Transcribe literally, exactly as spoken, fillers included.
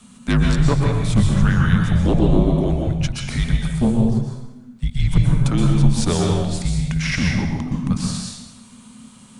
There is nothing superior for Wobble on which its cadence falls. The even returns themselves seem to show a purpose.